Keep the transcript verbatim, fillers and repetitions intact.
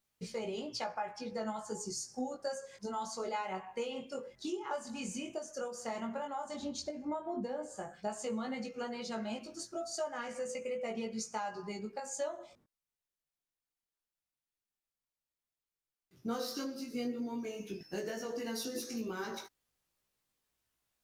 diferente a partir das nossas escutas, do nosso olhar atento, que as visitas trouxeram para nós. A gente teve uma mudança da semana de planejamento dos profissionais da Secretaria do Estado da Educação. Nós estamos vivendo um momento das alterações climáticas.